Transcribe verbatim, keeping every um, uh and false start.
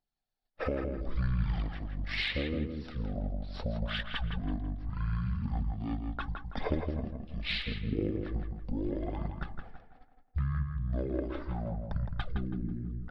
How he had suffered first to Abby, and then to cover the slaughtered bride, need not here be told.